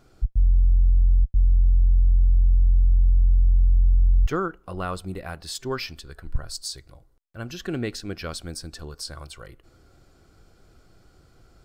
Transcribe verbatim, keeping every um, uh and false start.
Dirt allows me to add distortion to the compressed signal, and I'm just going to make some adjustments until it sounds right.